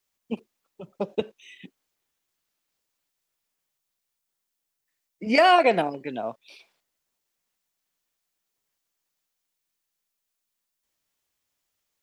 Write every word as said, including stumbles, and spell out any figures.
Ja, genau, genau.